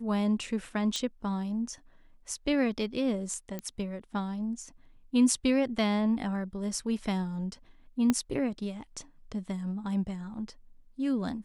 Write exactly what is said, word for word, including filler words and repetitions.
When true friendship binds, spirit it is that spirit finds. In spirit then our bliss we found, in spirit yet to them I'm bound. Yulin.